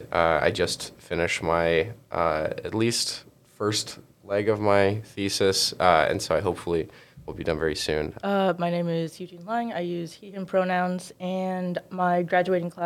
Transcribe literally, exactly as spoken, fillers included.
Uh, I just finished my uh, at least first leg of my thesis, uh, and so I hopefully will be done very soon. Uh, my name is Eugene Lang. I use he, him pronouns, and my graduating class